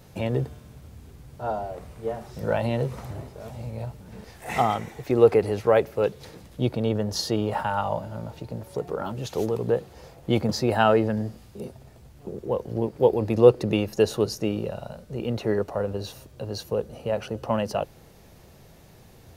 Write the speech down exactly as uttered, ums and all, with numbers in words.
Handed? Uh, yes. You're right-handed? So. There you go. Um, if you look at his right foot, you can even see how, I don't know if you can flip around just a little bit, you can see how even what what would be looked to be if this was the uh, the interior part of his of his foot, he actually pronates out.